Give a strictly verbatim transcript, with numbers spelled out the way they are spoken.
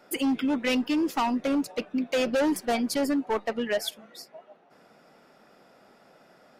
These include drinking fountains, picnic tables, benches and portable restrooms.